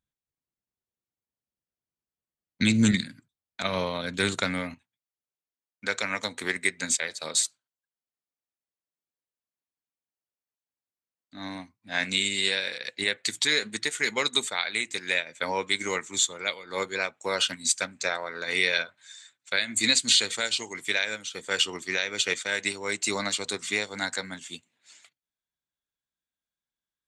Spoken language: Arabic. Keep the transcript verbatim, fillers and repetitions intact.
مية مليون. اه دول كانوا، ده كان رقم كبير جدا ساعتها اصلا. اه يعني هي بتفت... بتفرق برضه في عقلية اللاعب، فهو بيجري ورا الفلوس ولا لا، ولا هو بيلعب كورة عشان يستمتع، ولا هي فاهم. في ناس مش شايفاها شغل، في لعيبة مش شايفاها شغل، في لعيبة شايفاها دي هوايتي وانا شاطر فيها فانا هكمل فيها.